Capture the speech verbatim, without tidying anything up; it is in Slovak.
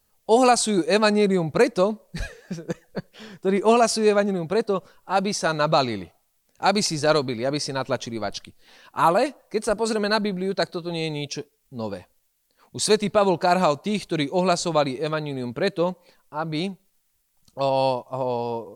ohlasujú evanjelium preto, ktorí ohlasujú evanjelium preto, aby sa nabalili, aby si zarobili, aby si natlačili vačky. Ale keď sa pozrieme na Bibliu, tak toto nie je nič nové. Už svätý Pavol karhal tých, ktorí ohlasovali evanjelium preto, aby o, o,